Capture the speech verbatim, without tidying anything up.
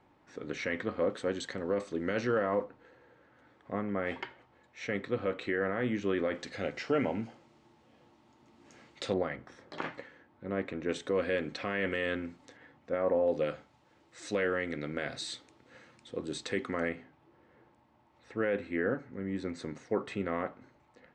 so the shank of the hook. So I just kind of roughly measure out on my shank of the hook here, and I usually like to kind of trim them to length. And I can just go ahead and tie them in without all the flaring and the mess. So I'll just take my thread here. I'm using some fourteen aught